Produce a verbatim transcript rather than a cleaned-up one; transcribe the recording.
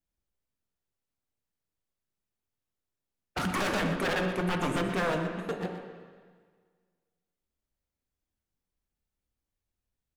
เกินเกินกันมาถึงขั้นเกิน